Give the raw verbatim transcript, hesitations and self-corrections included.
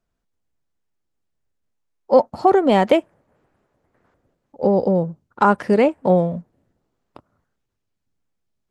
어, 허름해야 돼? 어, 어. 아, 그래? 어.